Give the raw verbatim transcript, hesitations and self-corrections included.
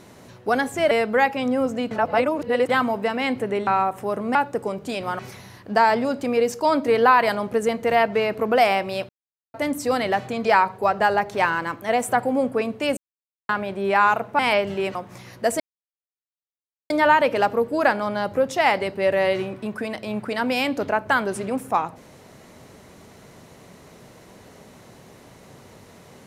Buonasera, breaking news di Beirut, vediamo ovviamente della format continuano. Dagli ultimi riscontri l'area non presenterebbe problemi. Attenzione, l'attenti di acqua dalla Chiana. Resta comunque intesa di Arpanelli. Da segnalare che la procura non procede per inquinamento trattandosi di un fatto